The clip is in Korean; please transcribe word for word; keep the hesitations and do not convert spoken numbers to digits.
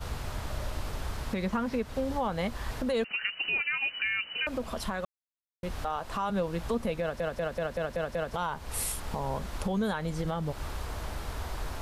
되게 상식이 풍부하네. 근데 이렇게 잘 있다. 다음에 우리 또 대결하자. 어, 돈은 아니지만 뭐